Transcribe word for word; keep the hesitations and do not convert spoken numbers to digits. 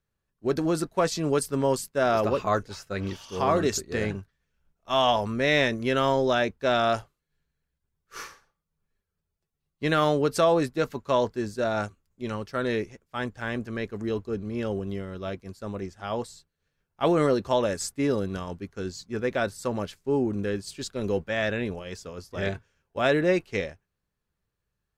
What was the question? What's the most uh, the what hardest thing you've thrown? Hardest into, thing. Yeah. Oh man, you know, like uh, you know, what's always difficult is uh, you know, trying to find time to make a real good meal when you're like in somebody's house. I wouldn't really call that stealing though, because you know, they got so much food and it's just gonna go bad anyway. So it's like, yeah. why do they care?